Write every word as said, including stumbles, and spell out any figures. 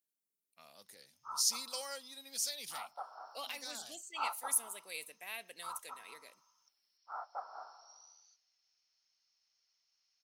Uh, okay. See, Laura, you didn't even say anything. Well, oh I God. was listening at first, and I was like, wait, is it bad? But no, it's good now. You're good.